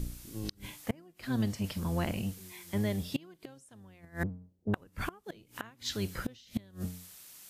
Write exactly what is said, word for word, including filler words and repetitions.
they would come and take him away. And then he would go somewhere that would probably actually push him